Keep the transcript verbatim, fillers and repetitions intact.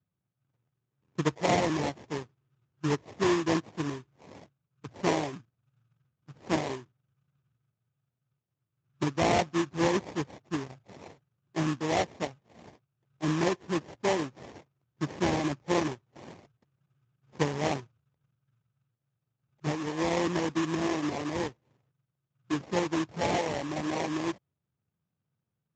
to the choir master who explained instruments, the psalm, the song. May God be gracious to us and bless us and make his face to shine upon us. So long. That your will may be known on earth, your saving power among all nations.